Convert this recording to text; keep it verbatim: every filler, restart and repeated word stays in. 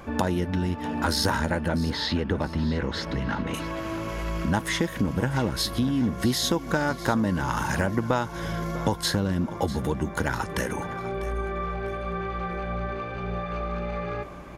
pajedly a zahradami s jedovatými rostlinami. Na všechno vrhala stín vysoká kamenná hradba po celém obvodu kráteru.